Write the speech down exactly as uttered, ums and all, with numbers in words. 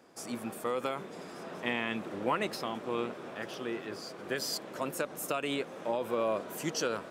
even further. And one example actually is this concept study of a future